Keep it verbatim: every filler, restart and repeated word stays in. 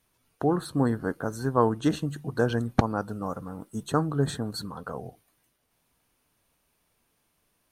"Puls mój wykazywał dziesięć uderzeń ponad normę i ciągle się wzmagał."